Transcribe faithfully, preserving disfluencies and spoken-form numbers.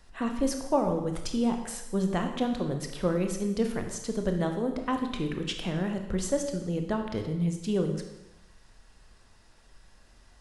Half his quarrel with T X was that gentleman's curious indifference to the benevolent attitude which Kara had persistently adopted in his dealings